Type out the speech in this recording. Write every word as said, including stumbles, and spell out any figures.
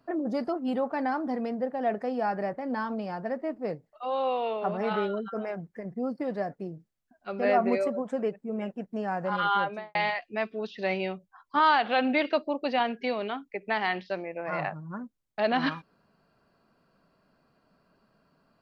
पर मुझे तो हीरो का नाम धर्मेंद्र का लड़का ही याद रहता है, नाम नहीं याद रहते फिर। ओ अभय हाँ। देओल तो मैं कंफ्यूज ही हो जाती। चलो अबे अब मुझसे देओल। पूछो, देखती हूँ मैं कितनी याद है मेरे को हाँ अच्छे से। मैं मैं पूछ रही हूँ। हाँ रणबीर कपूर को जानती हो ना, कितना हैंडसम हीरो है हाँ यार। हाँ है ना। हाँ।